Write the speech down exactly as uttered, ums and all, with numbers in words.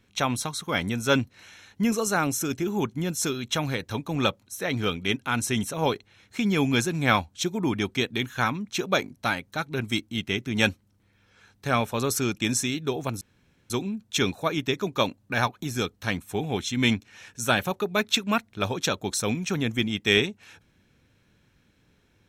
chăm sóc sức khỏe nhân dân. Nhưng rõ ràng sự thiếu hụt nhân sự trong hệ thống công lập sẽ ảnh hưởng đến an sinh xã hội khi nhiều người dân nghèo chưa có đủ điều kiện đến khám, chữa bệnh tại các đơn vị y tế tư nhân. Theo Phó Giáo sư Tiến sĩ Đỗ Văn Dũng, trưởng khoa Y tế công cộng, Đại học Y Dược Thành phố Hồ Chí Minh, giải pháp cấp bách trước mắt là hỗ trợ cuộc sống cho nhân viên y tế